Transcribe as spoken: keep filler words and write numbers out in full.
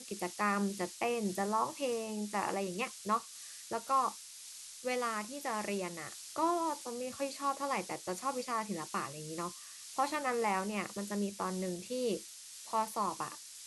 กิจกรรม จะเต้น จะร้องเพลง จะอะไรอย่างเงี้ยเนาะ แล้วก็เวลาที่จะเรียนน่ะ ก็จะไม่ค่อยชอบเท่าไร แต่จะชอบวิชาศิลปะ อะไรงี้เนาะ เพราะฉะนั้นแล้วเนี่ย มันจะมีตอนหนึ่งที่พอสอบอะ